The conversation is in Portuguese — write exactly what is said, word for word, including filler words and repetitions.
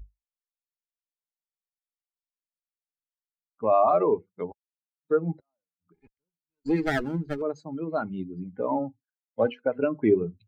Claro, eu vou perguntar. Os ex-alunos agora são meus amigos, então pode ficar tranquila.